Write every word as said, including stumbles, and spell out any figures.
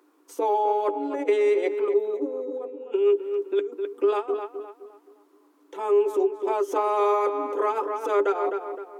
สอนเลขล้วนลึกลับทั้งสุภาษาพระสดับ